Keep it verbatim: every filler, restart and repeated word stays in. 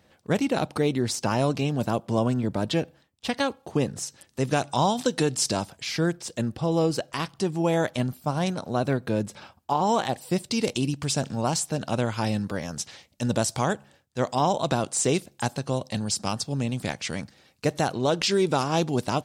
Ready to upgrade your style game without blowing your budget? Check out Quince. They've got all the good stuff, shirts and polos, activewear, and fine leather goods, all at fifty to eighty percent less than other high-end brands. And the best part? They're all about safe, ethical, and responsible manufacturing. Get that luxury vibe without